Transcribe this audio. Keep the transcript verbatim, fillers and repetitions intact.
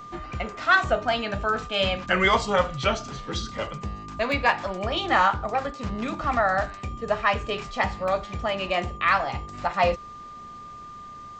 and Casa playing in the first game. And we also have Justice versus Kevin. Then we've got Elena, a relative newcomer to the high-stakes chess world. She's playing against Alex, the highest